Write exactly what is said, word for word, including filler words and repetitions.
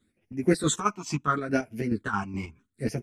Di questo scrotto si parla da vent'anni. È stato